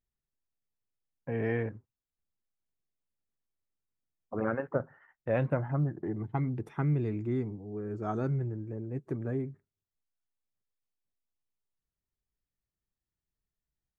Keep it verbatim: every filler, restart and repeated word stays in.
ايه؟ طب يعني انت يعني انت محمل محمل بتحمل الجيم وزعلان من ال- النت مضايق؟